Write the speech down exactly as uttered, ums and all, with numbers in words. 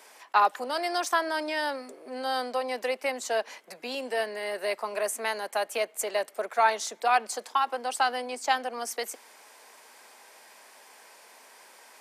A punoni ndoshta në një në ndonjë drejtim që të binden dhe kongresmenët atje të cilët përkrajnë shqiptarët që të hapën ndoshta edhe një qendër më specifike?